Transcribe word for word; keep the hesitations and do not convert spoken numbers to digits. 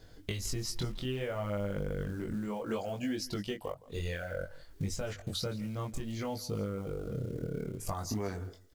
et c'est stocké, euh, le, le, le rendu est stocké quoi. Et euh, mais ça, je trouve ça d'une intelligence, enfin, euh, ouais.